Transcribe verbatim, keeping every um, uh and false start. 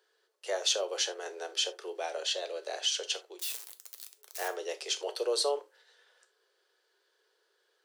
kell sehova sem mennem, se próbára, se előadásra, csak úgy elmegyek és motorozom.